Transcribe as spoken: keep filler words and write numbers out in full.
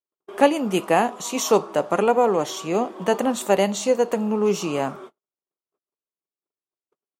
Cal indicar si s'opta per l'avaluació de transferència de tecnologia.